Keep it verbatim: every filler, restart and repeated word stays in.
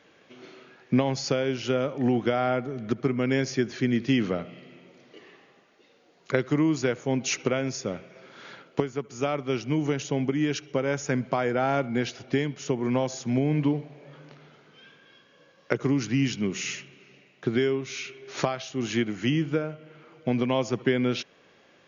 não seja lugar de permanência definitiva. A cruz é fonte de esperança, pois apesar das nuvens sombrias que parecem pairar neste tempo sobre o nosso mundo, a cruz diz-nos que Deus faz surgir vida onde nós apenas